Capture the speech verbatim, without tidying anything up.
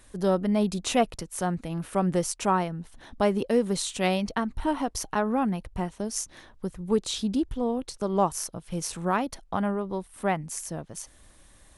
D'Aubigné detracted something from this triumph by the overstrained and perhaps ironic pathos with which he deplored the loss of his right honourable friend's service.